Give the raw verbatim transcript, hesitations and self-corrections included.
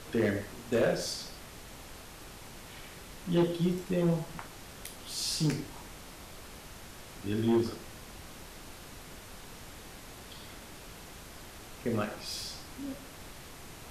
ter dez. E aqui tenho cinco. Beleza. O que mais?